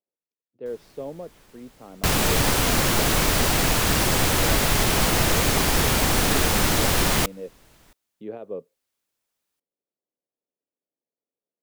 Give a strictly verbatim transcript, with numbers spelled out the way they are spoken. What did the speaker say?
There's so much free time out there. I mean, if you have a